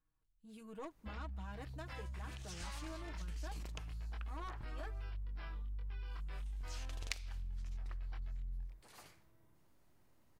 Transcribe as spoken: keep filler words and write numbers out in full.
યુરોપમાં ભારતના કેટલાક પ્રવાસીઓનું વળતર? હા પિયર,